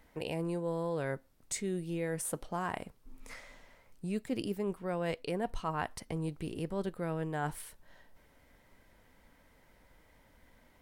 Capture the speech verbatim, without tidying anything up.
an annual or two-year supply. You could even grow it in a pot, and you'd be able to grow enough